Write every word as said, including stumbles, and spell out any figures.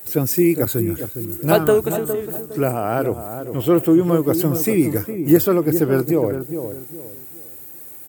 Educación cívica, señor. Nada. Falta educación cívica. Claro. Nosotros tuvimos educación cívica y eso es lo que se perdió ahora.